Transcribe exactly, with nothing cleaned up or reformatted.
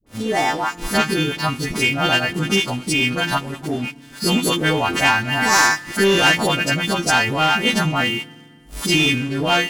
ที่แล้วอ่ะก็คือทำสูงๆแล้วหลายๆพื้นที่ของจีนก็ทำอุณหภูมิสูงสุดในประวัติการนะฮะคือหลายคนอาจจะไม่เข้าใจว่าเอ๊ะทำไมจีนหรือว่า